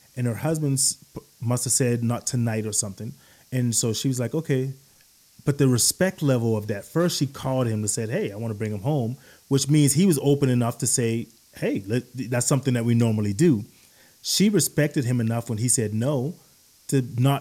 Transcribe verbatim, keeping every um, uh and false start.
and her husband must have said not tonight or something. And so she was like, okay. But the respect level of that, first she called him and said, hey, I want to bring him home, which means he was open enough to say, hey, let, that's something that we normally do. She respected him enough when he said no to not